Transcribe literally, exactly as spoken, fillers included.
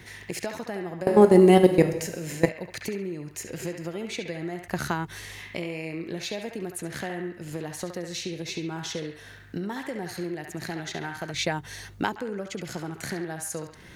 לפתוח אותה עם הרבה מאוד אנרגיות ואופטימיות ודברים שבאמת ככה לשבת עם עצמכם ולעשות איזושהי רשימה של מה אתם מאחלים לעצמכם לשנה החדשה, מה הפעולות שבכוונתכם לעשות.